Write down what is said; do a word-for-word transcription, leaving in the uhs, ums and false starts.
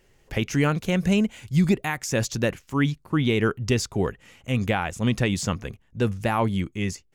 Patreon campaign, you get access to that free creator Discord. And guys, let me tell you something. The value is